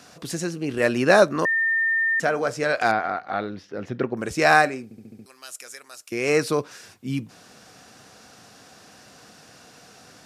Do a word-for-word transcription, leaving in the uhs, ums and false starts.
pues esa es mi realidad, ¿no? Salgo así a, a, al, al centro comercial y con más que hacer más que eso, y